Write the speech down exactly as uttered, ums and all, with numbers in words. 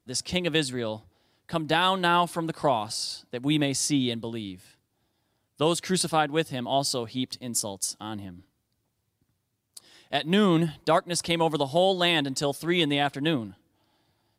this King of Israel, come down now from the cross that we may see and believe. Those crucified with him also heaped insults on him. At noon, darkness came over the whole land until three in the afternoon.